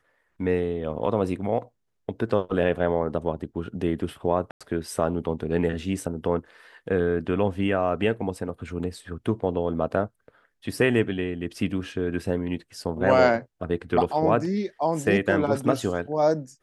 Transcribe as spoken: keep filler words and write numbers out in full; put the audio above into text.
Mais euh, automatiquement, on peut tolérer vraiment d'avoir des, couches- des douches froides parce que ça nous donne de l'énergie, ça nous donne euh, de l'envie à bien commencer notre journée, surtout pendant le matin. Tu sais, les, les, les petites douches de cinq minutes qui sont Ouais. vraiment avec de Bah, l'eau on froide, dit, on dit c'est que un la boost douche naturel. froide,